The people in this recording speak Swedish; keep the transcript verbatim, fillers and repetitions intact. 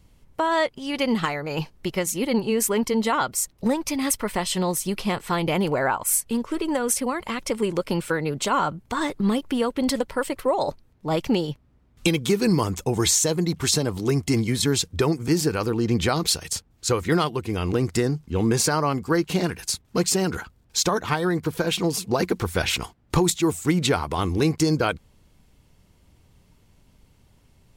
But you didn't hire me because you didn't use LinkedIn Jobs. LinkedIn has professionals you can't find anywhere else, including those who aren't actively looking for a new job, but might be open to the perfect role, like me. In a given month, over seventy percent of LinkedIn users don't visit other leading job sites. So if you're not looking on LinkedIn, you'll miss out on great candidates, like Sandra. Start hiring professionals like a professional. Post your free job on linkedin dot com.